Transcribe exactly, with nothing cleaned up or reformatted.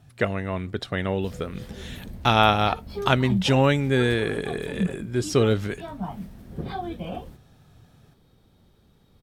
going on between all of them. Uh, I'm enjoying the the sort of